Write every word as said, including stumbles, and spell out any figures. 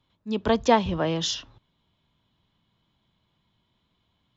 не протягиваешь